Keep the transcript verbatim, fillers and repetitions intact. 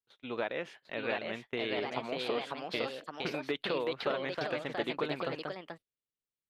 lugares, eh, lugares realmente eh, realmente famosos, famosos, que, famosos, que de hecho de hecho solamente se hacen películas, entonces